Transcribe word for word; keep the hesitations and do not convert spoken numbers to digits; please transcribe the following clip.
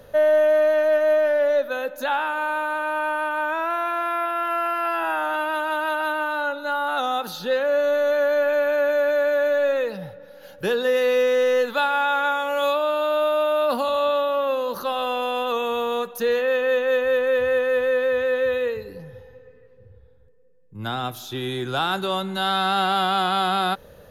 Nafshi l'Adonai